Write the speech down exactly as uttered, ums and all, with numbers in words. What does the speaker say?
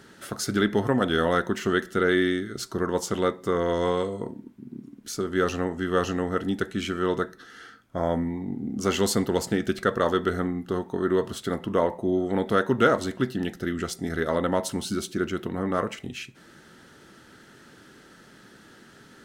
fakt seděli pohromadě, ale jako člověk, který skoro dvacet let se vyváženou, vyváženou herní taky živil, tak um, zažil jsem to vlastně i teďka právě během toho covidu a prostě na tu dálku. Ono to jako jde a vznikly tím některé úžasné hry, ale nemá cenu si zastírat, že je to mnohem náročnější.